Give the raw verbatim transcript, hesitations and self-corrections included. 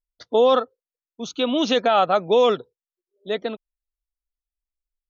और उसके मुंह से कहा था गोल्ड, लेकिन